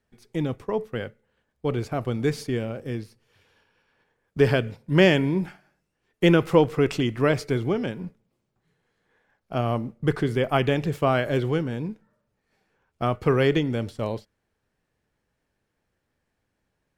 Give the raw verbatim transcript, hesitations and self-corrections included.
it's inappropriate. What has happened this year is they had men inappropriately dressed as women um, because they identify as women, uh, parading themselves.